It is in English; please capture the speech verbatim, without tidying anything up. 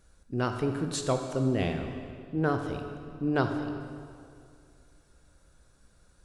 Nothing could stop them now. Nothing. Nothing.